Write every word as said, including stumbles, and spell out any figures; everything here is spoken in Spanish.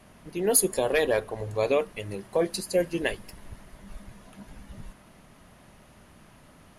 Continuó su carrera como jugador en el Colchester United.